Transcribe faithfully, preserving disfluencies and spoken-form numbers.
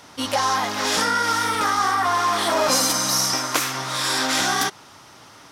We got high hopes.